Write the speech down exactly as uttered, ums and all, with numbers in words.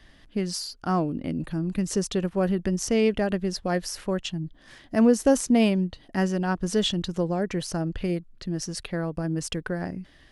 His own income consisted of what had been saved out of his wife's fortune, and was thus named as in opposition to the larger sum paid to Missus Carroll by Mister Grey.